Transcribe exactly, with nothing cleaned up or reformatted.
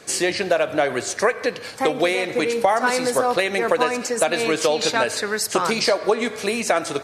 decision that have now restricted Thank the way in which pharmacies were claiming for this that has resulted in this. So, Taoiseach, will you please answer the